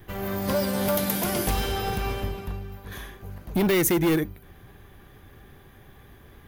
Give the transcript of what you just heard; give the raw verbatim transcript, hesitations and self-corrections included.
இன்றைய செய்தி